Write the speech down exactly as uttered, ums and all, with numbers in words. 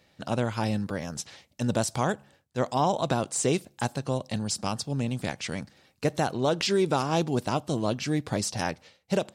other high-end brands. And the best part? They're all about safe, ethical, and responsible manufacturing. Get that luxury vibe without the luxury price tag. Hit up